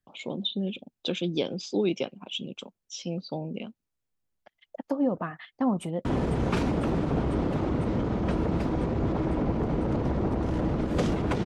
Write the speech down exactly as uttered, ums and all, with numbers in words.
说呢？是那种就是严肃一点的，还是那种轻松一点？它都有吧，但我觉得